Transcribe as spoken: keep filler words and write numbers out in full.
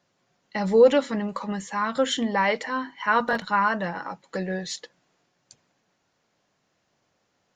Er wurde von dem kommissarischen Leiter Herbert Rader abgelöst.